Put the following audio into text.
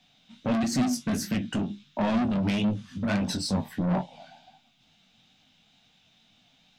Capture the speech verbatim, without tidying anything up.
policies specific to all the main branches of law.